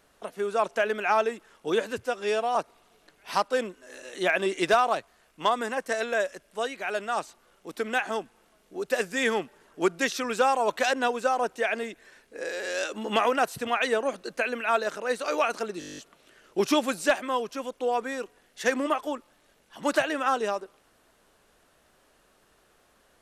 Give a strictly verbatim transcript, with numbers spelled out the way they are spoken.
في وزارة التعليم العالي ويحدث تغييرات. حاطين يعني إدارة ما مهنتها إلا تضيق على الناس وتمنعهم وتأذيهم وتدش الوزارة وكأنها وزارة يعني معونات اجتماعية. روح التعليم العالي يا أخي الرئيس أي واحد خليه يدش وشوف الزحمة وشوف الطوابير، شيء مو معقول. مو تعليم عالي هذا.